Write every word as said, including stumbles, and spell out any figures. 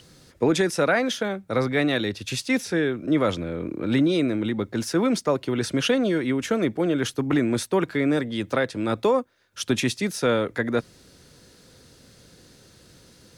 Получается, раньше разгоняли эти частицы, неважно, линейным либо кольцевым, сталкивали с мишенью, и ученые поняли, что, блин, мы столько энергии тратим на то, что частица, когда